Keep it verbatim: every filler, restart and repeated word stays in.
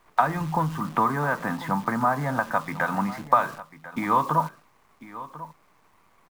Hay un consultorio de atención primaria en la capital municipal y otro